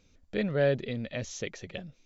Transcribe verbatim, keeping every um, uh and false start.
Bin read in S six again.